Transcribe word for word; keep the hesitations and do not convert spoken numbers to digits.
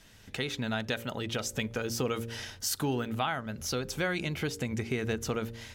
education, and I definitely just think those sort of school environments. So it's very interesting to hear that sort of